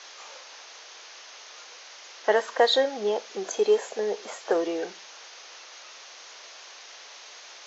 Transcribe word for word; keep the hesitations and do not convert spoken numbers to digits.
Расскажи мне интересную историю.